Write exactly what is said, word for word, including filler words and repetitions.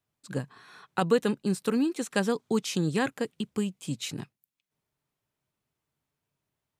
об этом инструменте сказал очень ярко и поэтично.